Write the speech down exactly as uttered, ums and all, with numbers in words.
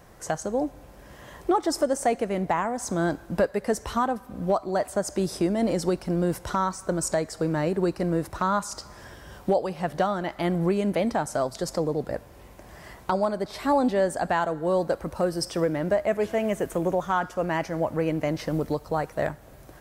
accessible. Not just for the sake of embarrassment, but because part of what lets us be human is we can move past the mistakes we made, we can move past what we have done and reinvent ourselves just a little bit. And one of the challenges about a world that proposes to remember everything is it's a little hard to imagine what reinvention would look like there.